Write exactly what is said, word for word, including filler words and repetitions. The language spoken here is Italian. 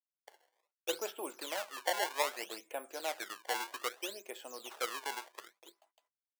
Per quest'ultima, l'Italia svolge dei campionati di qualificazioni che sono di statuto distretti.